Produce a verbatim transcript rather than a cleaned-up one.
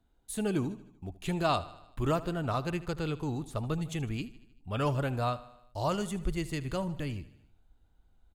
శాసనాలు, ముఖ్యంగా పురాతన నాగరికతలకు సంబంధించినవి, మనోహరంగా, ఆలోచింపజేసేవిగా ఉంటాయి.